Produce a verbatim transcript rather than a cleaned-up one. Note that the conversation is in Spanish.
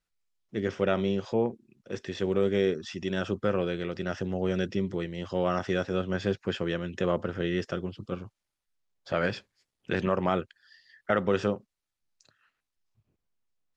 de que fuera mi hijo, estoy seguro de que si tiene a su perro, de que lo tiene hace un mogollón de tiempo y mi hijo ha nacido hace dos meses, pues obviamente va a preferir estar con su perro, ¿sabes? Es normal. Claro, por eso,